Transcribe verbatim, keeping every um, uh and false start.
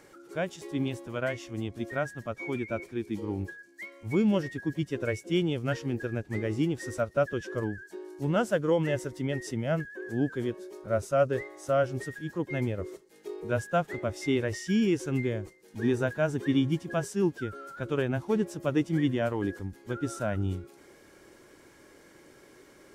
В качестве места выращивания прекрасно подходит открытый грунт. Вы можете купить это растение в нашем интернет-магазине всесорта точка ру. У нас огромный ассортимент семян, луковиц, рассады, саженцев и крупномеров. Доставка по всей России и СНГ. Для заказа перейдите по ссылке, которая находится под этим видеороликом, в описании.